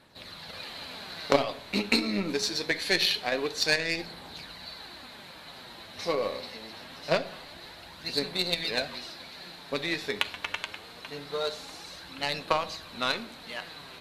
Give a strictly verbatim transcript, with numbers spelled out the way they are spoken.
Well, this is a big fish. I would say... Huh? This would be heavy. Yeah. What do you think? It was nine pounds. Nine? Yeah.